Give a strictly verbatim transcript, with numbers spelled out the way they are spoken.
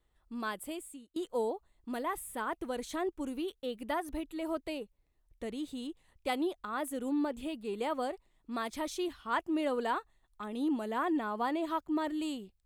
माझे सी. ई. ओ. मला सात वर्षांपूर्वी एकदाच भेटले होते, तरीही त्यांनी आज रूममध्ये गेल्यावर माझ्याशी हात मिळवला आणि मला नावाने हाक मारली.